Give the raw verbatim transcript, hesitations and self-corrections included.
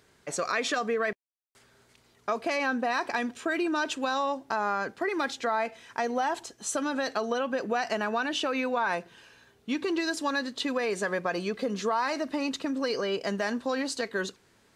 So I shall be right back. Okay, I'm back. I'm pretty much well, uh, pretty much dry. I left some of it a little bit wet, and I want to show you why. You can do this one of the two ways, everybody. You can dry the paint completely and then pull your stickers,